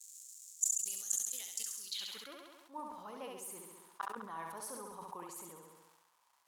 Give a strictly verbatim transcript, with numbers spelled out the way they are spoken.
Cinema চাই ৰাতি শুই থাকোঁতে মোৰ ভয় লাগিছিল আৰু নাৰ্ভাছ অনুভৱ কৰিছিলোঁ।